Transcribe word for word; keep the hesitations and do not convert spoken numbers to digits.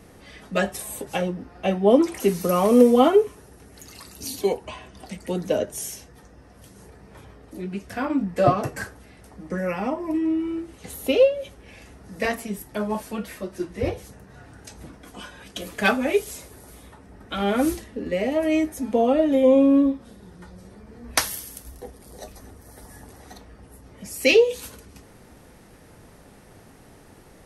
but I I want the brown one, so I put that. Will become dark brown. See, that is our food for today. We can cover it and let it boiling. See,